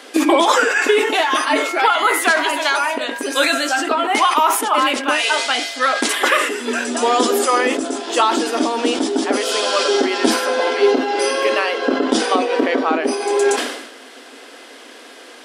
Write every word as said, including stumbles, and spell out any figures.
Yeah, I tried. Public service announcement. Look at this chicken. Well, also, I bite up my throat. Moral of the story: Josh is a homie. Every single one of the readers is a homie. Good night. Long live Harry Potter.